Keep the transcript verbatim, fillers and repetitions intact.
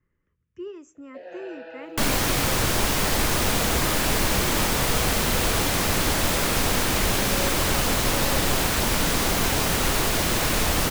Песня «Ты, Карина».